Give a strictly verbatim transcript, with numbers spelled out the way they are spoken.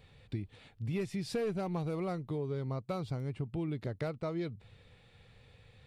dieciséis damas de blanco de Matanza han hecho pública carta abierta